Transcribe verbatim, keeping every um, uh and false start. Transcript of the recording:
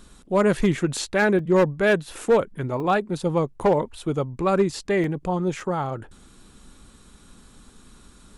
What if he should stand at your bed's foot in the likeness of a corpse with a bloody stain upon the shroud?